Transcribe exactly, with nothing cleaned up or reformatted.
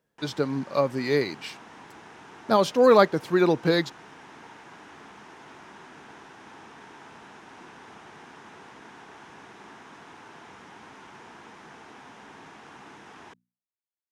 wisdom of the age. Now, a story like The Three Little Pigs